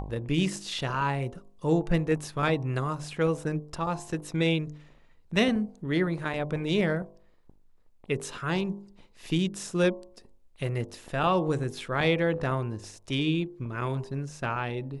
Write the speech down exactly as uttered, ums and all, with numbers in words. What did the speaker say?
The beast shied, opened its wide nostrils, and tossed its mane. Then, rearing high up in the air, its hind feet slipped, and it fell with its rider down the steep mountainside.